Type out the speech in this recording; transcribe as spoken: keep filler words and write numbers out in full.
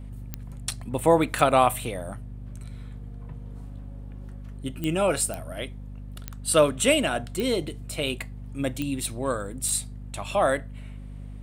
before we cut off here, you, you noticed that, right? So Jaina did take Medivh's words to heart,